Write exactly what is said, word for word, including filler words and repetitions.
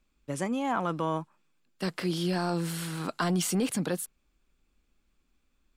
väzenie, alebo... Tak ja v... ani si nechcem predstaviť.